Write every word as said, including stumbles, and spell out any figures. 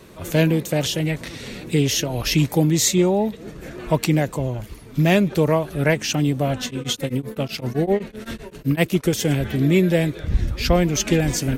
A felnőtt versenyek és a síkomisszió, akinek a mentora Reg Sanyi bácsi, Isten nyugtassa volt, neki köszönhetünk mindent, sajnos kilencven